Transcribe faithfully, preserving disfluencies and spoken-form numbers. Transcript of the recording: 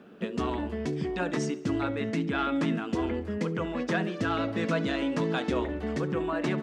Ngong, dari situ ngabeti jamina ngong, oto mo chani da beba jai ngo kajo, oto maria